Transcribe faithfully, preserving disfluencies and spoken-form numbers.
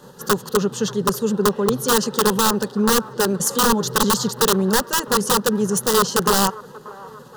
którzy przyszli do służby, do policji. Ja się kierowałam takim mottem z filmu czterdzieści cztery minuty. Policjantem nie zostaje się dla